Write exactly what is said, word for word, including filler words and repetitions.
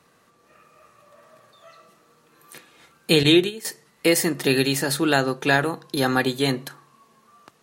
El iris es entre gris azulado claro y amarillento.